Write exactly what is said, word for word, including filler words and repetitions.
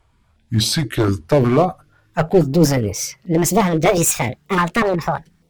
Yessikel ṭṭabla akked dduzan-is. Lmesbeḥ bda yisfal, Ɛalṭar unḥul.